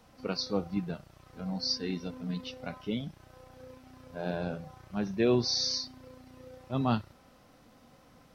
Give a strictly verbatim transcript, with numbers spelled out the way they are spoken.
para a sua vida. Eu não sei exatamente para quem, é, mas Deus ama